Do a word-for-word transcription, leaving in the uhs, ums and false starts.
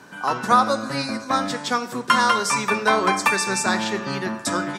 I'll probably eat lunch at Chung Fu Palace, even though it's Christmas I should eat a turkey